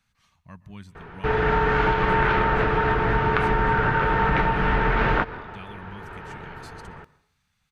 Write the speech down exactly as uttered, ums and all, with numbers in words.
our boys at the Rock. A dollar a month gets you access to our